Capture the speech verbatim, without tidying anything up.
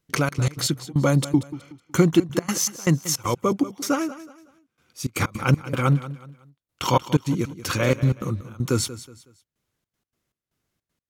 Kleine Hexe, meinst du, könnte das ein Zauberbuch sein? Sie kam angerannt, trocknete ihre Tränen und nahm das